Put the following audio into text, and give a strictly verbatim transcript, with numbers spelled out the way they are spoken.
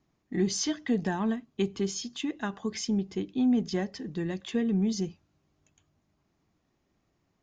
Le cirque d'Arles était situé à proximité immédiate de l'actuel musée.